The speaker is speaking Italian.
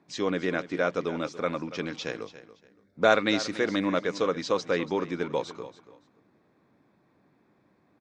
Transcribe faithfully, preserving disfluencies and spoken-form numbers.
L'attenzione viene attirata da una strana luce nel cielo. Barney si ferma in una piazzola di sosta ai bordi del bosco.